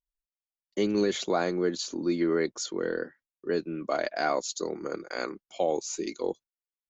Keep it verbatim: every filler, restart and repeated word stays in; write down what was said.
English-language lyrics were written by Al Stillman and Paul Siegel.